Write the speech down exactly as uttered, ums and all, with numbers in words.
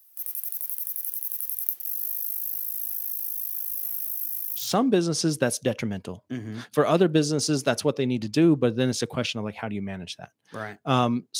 Some businesses, that's detrimental. Mm-hmm. For other businesses, that's what they need to do. But then it's a question of like, how do you manage that? Right. Um,